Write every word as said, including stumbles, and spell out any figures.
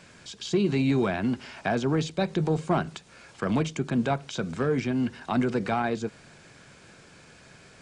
see the U N as a respectable front from which to conduct subversion under the guise of